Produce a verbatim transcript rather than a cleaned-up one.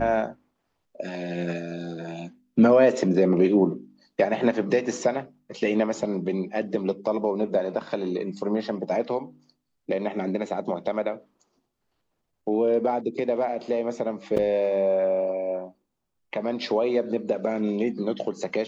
آه مواسم زي ما بيقولوا. يعني احنا في بدايه السنه تلاقينا مثلا بنقدم للطلبه ونبدا ندخل الانفورميشن بتاعتهم، لان احنا عندنا ساعات معتمده. وبعد كده بقى تلاقي مثلا في كمان شويه بنبدا بقى ندخل سكاشن